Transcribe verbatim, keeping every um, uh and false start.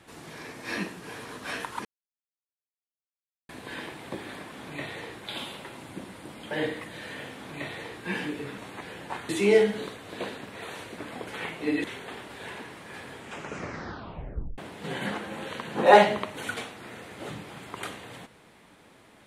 See it? Eh?